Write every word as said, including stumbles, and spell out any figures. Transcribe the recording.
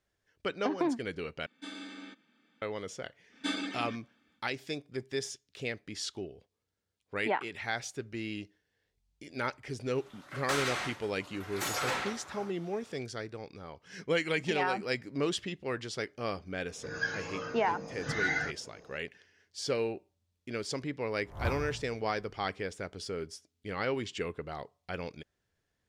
But no one's going to do it better, I want to say. Um, I think that this can't be school, right? Yeah. It has to be not because no, there aren't enough people like you who are just like, please tell me more things I don't know. Like, like you yeah. know, like, like most people are just like, oh, medicine. I hate yeah. it. It's what it tastes like, right? So, you know, some people are like, I don't understand why the podcast episodes, you know, I always joke about, I don't